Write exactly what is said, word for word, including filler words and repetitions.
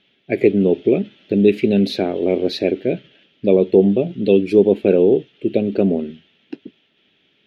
Aquest noble també finançà la recerca de la tomba del jove faraó Tutankamon.